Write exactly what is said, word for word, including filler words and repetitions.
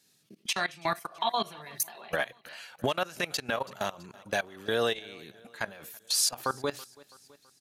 charge more for all of the rooms that way. Right. One other thing to note um, that we really kind of suffered with